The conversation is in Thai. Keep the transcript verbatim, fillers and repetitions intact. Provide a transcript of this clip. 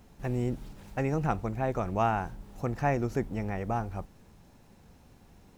อันนี้อันนี้ต้องถามคนไข้ก่อนว่าคนไข้รู้สึกยังไงบ้างครับ